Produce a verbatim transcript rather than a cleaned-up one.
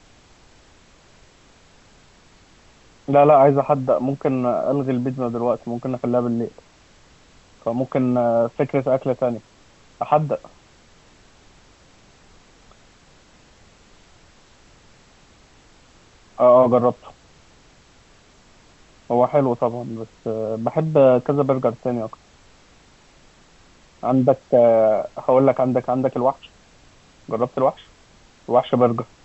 لا لا، عايز حد، ممكن الغي البيتزا دلوقتي، ممكن نخليها بالليل. فممكن آه، فكرة أكلة تانية. أحدق. اه اه، جربته. هو حلو طبعا، بس آه، بحب كذا برجر تاني أكتر. عندك آه، هقول لك، عندك عندك الوحش. جربت الوحش؟ الوحش برجر.